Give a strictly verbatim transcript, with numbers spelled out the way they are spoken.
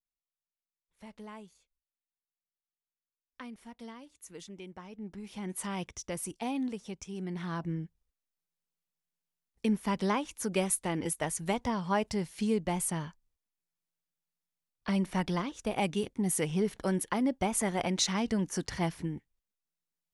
Vergleich. Ein Vergleich zwischen den beiden Büchern zeigt, dass sie ähnliche Themen haben. Im Vergleich zu gestern ist das Wetter heute viel besser. Ein Vergleich der Ergebnisse hilft uns, eine bessere Entscheidung zu treffen.